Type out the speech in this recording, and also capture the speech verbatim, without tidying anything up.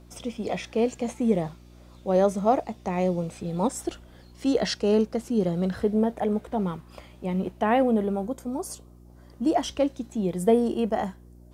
مصر في أشكال كثيرة، ويظهر التعاون في مصر في أشكال كثيرة من خدمة المجتمع. يعني التعاون اللي موجود في مصر ليه أشكال كتير. زي إيه بقى؟